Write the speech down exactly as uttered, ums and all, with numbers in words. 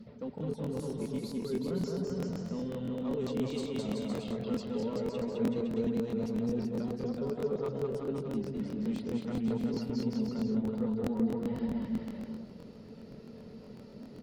Então, como somos nossos irmãos, então, a logística, a transporte,